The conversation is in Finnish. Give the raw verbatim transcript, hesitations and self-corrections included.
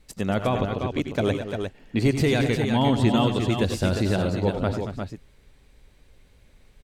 Sitten nämä kaupat tosi pitkälle, niin sitten sen jälkeen, kun mä oon siinä autossa itsessään sisällä, niin mä sit